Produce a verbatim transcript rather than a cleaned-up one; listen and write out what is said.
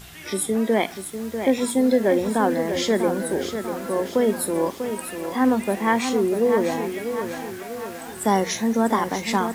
是军队，这是军队的领导人是领主和贵族，他们和他是一路人，在穿着打扮上